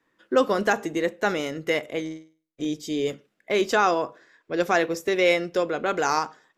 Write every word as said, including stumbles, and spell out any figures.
lo contatti direttamente e gli dici: ehi, ciao, voglio fare questo evento, bla bla bla,